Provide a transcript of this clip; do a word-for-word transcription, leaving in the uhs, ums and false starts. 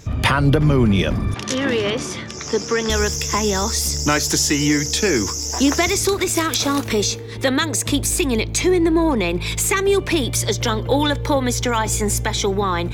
Pandemonium. Here he is, the bringer of chaos. Nice to see you too. You better sort this out sharpish. The monks keep singing at two in the morning. Samuel Pepys has drunk all of poor Mister Ison's special wine,